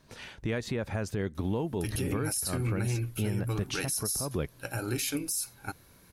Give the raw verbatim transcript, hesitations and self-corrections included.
The I C F has their global Converge conference in the Czech Republic. The elections